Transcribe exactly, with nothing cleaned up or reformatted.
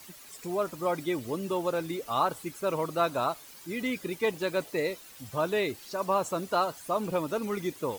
Stuart ಬ್ರಾಡ್ಗೆ ಒಂದ್ ಓವರಲ್ಲಿ R sixer ಹೊಡೆದಾಗ ಇಡೀ ಕ್ರಿಕೆಟ್ ಜಗತ್ತೇ ಭಲೆ ಶಭಾಸ್ ಅಂತ ಸಂಭ್ರಮದಲ್ಲಿ ಮುಳುಗಿತ್ತು.